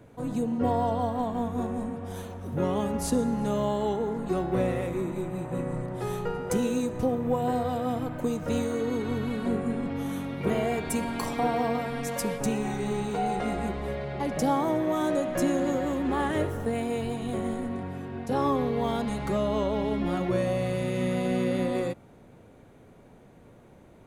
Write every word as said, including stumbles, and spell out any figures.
You more want to know your way, deeper work with you, where deep calls to deep. I don't wanna do my thing, don't wanna go my way.